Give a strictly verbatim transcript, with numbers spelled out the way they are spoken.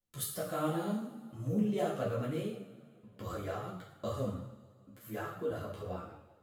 पुस्तकानां मूल्यापगमने भयात् अहं व्याकुलः भवामि।